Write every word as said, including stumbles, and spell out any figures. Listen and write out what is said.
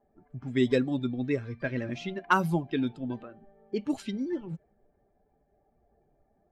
Vous pouvez également demander à réparer la machine avant qu'elle ne tombe en panne. Et pour finir,